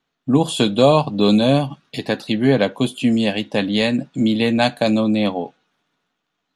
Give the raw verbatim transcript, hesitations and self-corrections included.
L'Ours d'or d'honneur est attribué à la costumière italienne Milena Canonero.